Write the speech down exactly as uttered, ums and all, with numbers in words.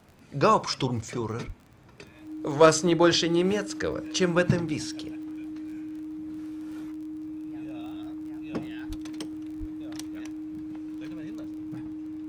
Гауптштурмфюрер, в вас не больше немецкого, чем в этом виске.